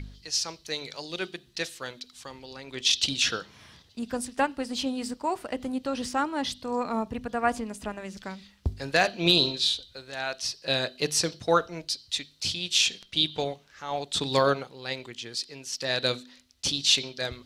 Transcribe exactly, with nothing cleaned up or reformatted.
is something a little bit different from a language teacher. И консультант по изучению языков — это не то же самое, что преподаватель иностранного языка. And that means that uh, it's important to teach people how to learn languages instead of teaching them